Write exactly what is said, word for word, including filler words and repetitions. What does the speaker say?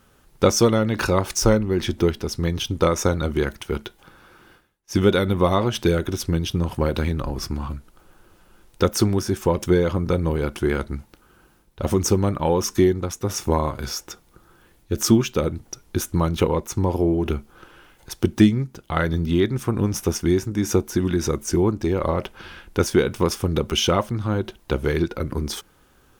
Das soll eine Kraft sein, welche durch das Menschendasein erwirkt wird. Sie wird eine wahre Stärke des Menschen noch weiterhin ausmachen. Dazu muss sie fortwährend erneuert werden. Davon soll man ausgehen, dass das wahr ist. Ihr Zustand ist mancherorts marode. Es bedingt einen jeden von uns das Wesen dieser Zivilisation derart, dass wir etwas von der Beschaffenheit der Welt an uns